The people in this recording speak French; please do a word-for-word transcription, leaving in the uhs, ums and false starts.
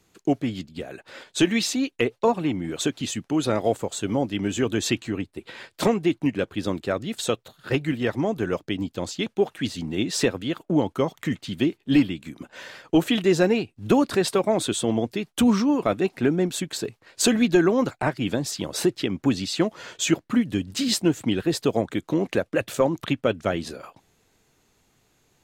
au Pays de Galles. Celui-ci est hors les murs, ce qui suppose un renforcement des mesures de sécurité. trente détenus de la prison de Cardiff sortent régulièrement de leur pénitencier pour cuisiner, servir ou encore cultiver les légumes. Au fil des années, d'autres restaurants se sont montés toujours avec le même succès. Celui de Londres arrive ainsi en septième position sur plus de dix-neuf mille restaurants que compte la plateforme TripAdvisor.